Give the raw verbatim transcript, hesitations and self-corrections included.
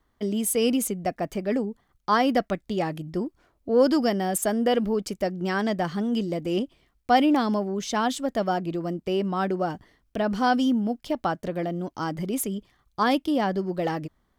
ಅಲ್ಲಿ ಸೇರಿಸಿದ್ದ ಕಥೆಗಳು ಆಯ್ದ ಪಟ್ಟಿಯಾಗಿದ್ದು, ಓದುಗನ ಸಂದರ್ಭೋಚಿತ ಜ್ಞಾನದ ಹಂಗಿಲ್ಲದೆ ಪರಿಣಾಮವು ಶಾಶ್ವತವಾಗಿರುವಂತೆ ಮಾಡುವ ಪ್ರಭಾವೀ ಮುಖ್ಯ ಪಾತ್ರಗಳನ್ನು ಆಧರಿಸಿ ಆಯ್ಕೆಯಾದವುಗಳಾಗಿವೆ.